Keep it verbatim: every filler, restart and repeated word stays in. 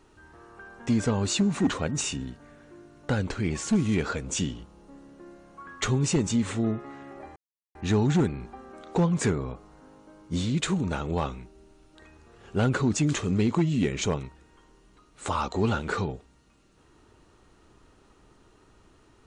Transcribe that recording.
缔造修复传奇，淡褪岁月痕迹，重现肌肤柔润光泽，一处难忘。兰蔻精纯玫瑰玉眼霜，法国兰蔻。